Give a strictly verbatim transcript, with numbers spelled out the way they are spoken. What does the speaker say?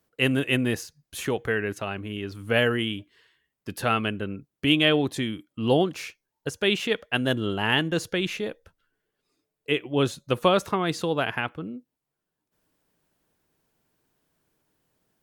in the, in this short period of time, he is very determined, and being able to launch a spaceship and then land a spaceship. It was the first time I saw that happen.